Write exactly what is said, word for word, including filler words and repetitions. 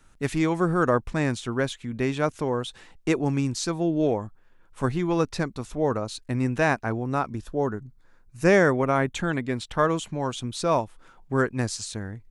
If he overheard our plans to rescue Dejah Thoris, it will mean civil war, for he will attempt to thwart us, and in that I will not be thwarted. There would I turn against Tardos Morris himself, were it necessary.